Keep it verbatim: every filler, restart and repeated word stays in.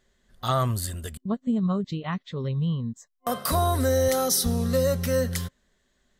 आम जिंदगी. What the emoji actually means. आँखों में आंसू लेके